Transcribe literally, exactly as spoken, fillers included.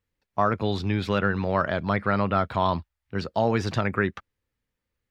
articles, newsletter, and more at mike reynolds dot com. There's always a ton of great